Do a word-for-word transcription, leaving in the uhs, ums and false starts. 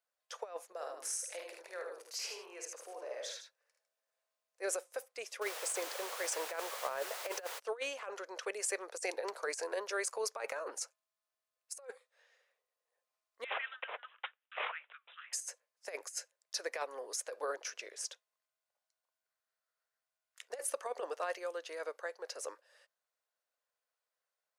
twelve months and compare it with ten years before that, there was a fifty-three percent increase in gun crime and a three hundred twenty-seven percent increase in injuries caused by guns. So, New Zealand is not a safer place thanks to the gun laws that were introduced. That's the problem with ideology over pragmatism.